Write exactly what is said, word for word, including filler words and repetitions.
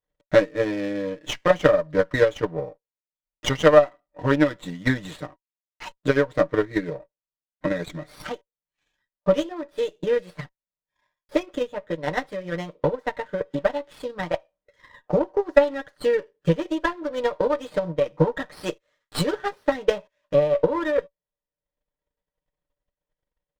はい、えー、出版社は白夜書房。著者は堀之内裕二さん。じゃあ、陽子さん、プロフィールをお願いします。はい。堀之内裕二さん。せんきゅうひゃくななじゅうよねん大阪府茨木市生まれ。高校在学中、テレビ番組のオーディションで合格し、じゅうはっさいで、えー、オール